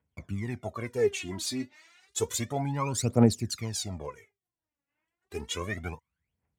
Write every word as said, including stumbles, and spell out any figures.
papíry pokryté čímsi, co připomínalo satanistické symboly. Ten člověk byl